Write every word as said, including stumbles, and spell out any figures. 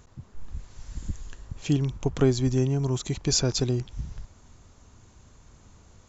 фильм по произведениям русских писателей